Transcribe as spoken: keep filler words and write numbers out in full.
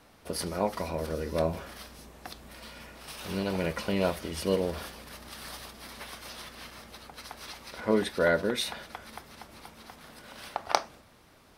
with some alcohol really well. And then I'm going to clean off these little hose grabbers.